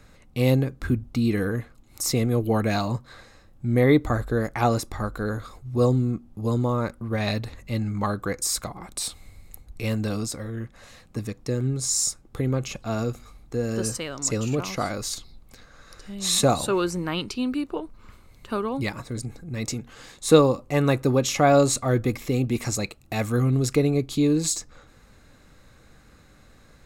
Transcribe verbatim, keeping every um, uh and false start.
Ann Pudeter, Samuel Wardell, Mary Parker, Alice Parker, Wil- Wilmot Red, and Margaret Scott. And those are the victims, pretty much, of the, the Salem, Salem Witch, Witch Trials. Trials. So, so it was nineteen people total? Yeah, there was nineteen. So, and, like, the witch trials are a big thing because, like, everyone was getting accused.